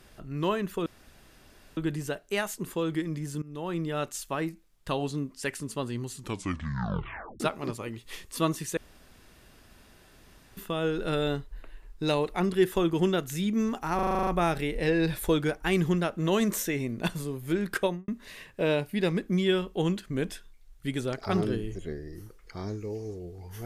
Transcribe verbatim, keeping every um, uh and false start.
neuen Folge, dieser ersten Folge in diesem neuen Jahr zweitausendsechsundzwanzig. Ich musste tatsächlich, sagt man das eigentlich, zwanzig Fall äh, laut André Folge hundertsieben, aber reell Folge hundertneunzehn. Also willkommen äh, wieder mit mir und mit, wie gesagt, André. André. Hallo.